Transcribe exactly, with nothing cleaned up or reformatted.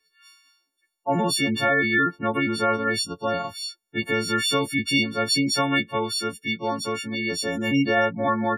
Almost the entire year, nobody's out of the race for the playoffs. Because there's so few teams. I've seen so many posts of people on social media saying they need to add more and more